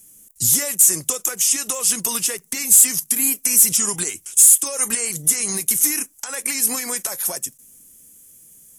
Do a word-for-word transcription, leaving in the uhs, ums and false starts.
Ельцин, тот вообще должен получать пенсию в три тысячи рублей. сто рублей в день на кефир, а на клизму ему и так хватит.